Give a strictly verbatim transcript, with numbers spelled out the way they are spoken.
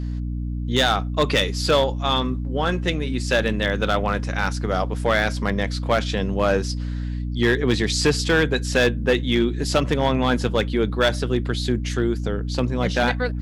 Yeah. Okay. So um, one thing that you said in there that I wanted to ask about before I ask my next question was your, it was your sister that said that you, something along the lines of like you aggressively pursued truth or something like she that. Never,